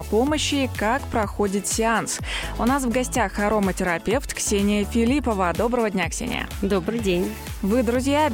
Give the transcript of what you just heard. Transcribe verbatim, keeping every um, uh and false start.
помощи и как проходит сеанс. У нас в гостях ароматерапевт Ксения Филиппова. Доброго дня, Ксения. Добрый день. Вы друзья?